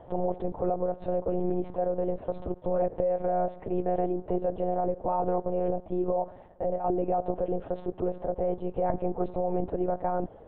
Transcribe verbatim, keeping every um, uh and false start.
promosso in collaborazione con il Ministero delle Infrastrutture per scrivere l'intesa generale quadro con il relativo eh, allegato per le infrastrutture strategiche anche in questo momento di vacanza.